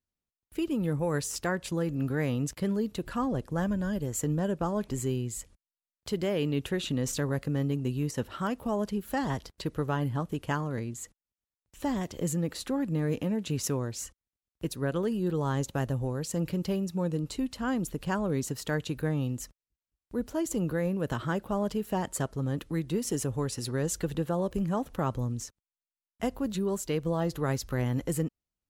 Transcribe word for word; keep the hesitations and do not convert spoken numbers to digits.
Feeding your horse starch-laden grains can lead to colic, laminitis, and metabolic disease. Today, nutritionists are recommending the use of high-quality fat to provide healthy calories. Fat is an extraordinary energy source. It's readily utilized by the horse and contains more than two times the calories of starchy grains. Replacing grain with a high-quality fat supplement reduces a horse's risk of developing health problems. EquiJewel Stabilized Rice Bran is an